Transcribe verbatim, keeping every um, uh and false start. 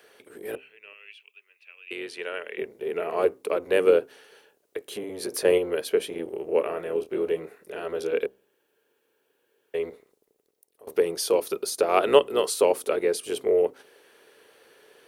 You know, who knows what their mentality is? You know, it, you know, I'd I'd never accuse a team, especially what Arnell's building, um, as a team of being soft at the start, and not not soft, I guess, just more